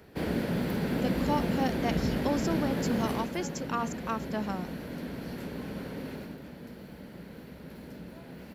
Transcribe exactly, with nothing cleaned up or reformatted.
The court heard that he also went to her office to ask after her.